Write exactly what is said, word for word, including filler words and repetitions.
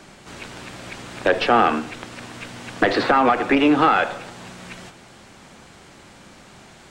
That charm makes it sound like a beating heart.